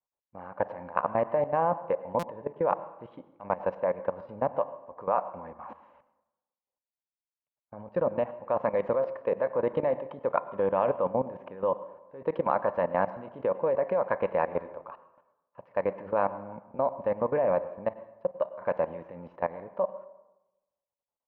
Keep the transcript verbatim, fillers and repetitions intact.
まあ、赤ちゃんが甘えたいなって思ってるときは、ぜひ甘えさせてあげてほしいなと僕は思います。まあ、もちろんね、お母さんが忙しくて抱っこできないときとかいろいろあると思うんですけれど、そういうときも赤ちゃんに安心できるよう声だけはかけてあげるとか、はちかげつ不安の前後ぐらいはですね、ちょっと赤ちゃん優先にしてあげると